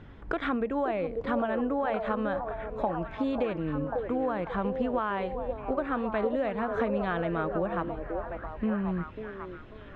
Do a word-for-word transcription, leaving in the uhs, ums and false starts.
ก็ทำไปด้วยทำอันนั้นด้วยทำของพี่เด่นด้วยทำพี่วายกูก็ทำไปเรื่อยๆถ้าใครมีงานอะไรมากูก็ทำอืม